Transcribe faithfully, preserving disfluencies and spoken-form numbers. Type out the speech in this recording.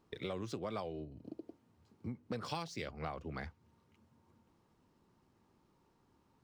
เรารู้สึกว่าเราเป็นข้อเสียของเราถูกไหม